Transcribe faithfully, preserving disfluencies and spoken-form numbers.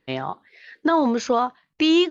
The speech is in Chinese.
没有。那我们说第一